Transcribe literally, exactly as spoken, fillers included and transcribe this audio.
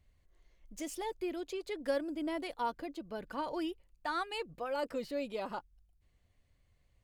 जिसलै तिरुचि च गर्म दिनै दे आखर च बरखा होई तां में बड़ा खुश होई गेआ हा।